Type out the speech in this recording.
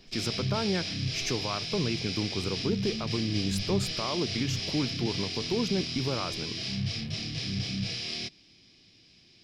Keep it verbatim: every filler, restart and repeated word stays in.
Ті запитання, що варто, на їхню думку, зробити, аби місто стало більш культурно потужним і виразним.